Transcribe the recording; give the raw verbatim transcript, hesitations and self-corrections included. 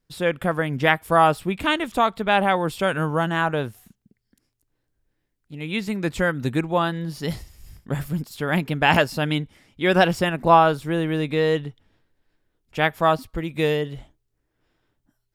episode covering Jack Frost, we kind of talked about how we're starting to run out of, you know, using the term the good ones in reference to Rankin Bass. I mean, Year Without a Santa Claus, really, really good. Jack Frost, pretty good.